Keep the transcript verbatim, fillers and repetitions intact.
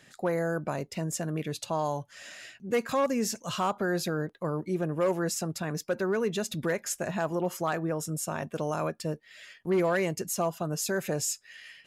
square by ten centimeters tall. They call these hoppers or or even rovers sometimes, but they're really just bricks that have little flywheels inside that allow it to reorient itself on the surface.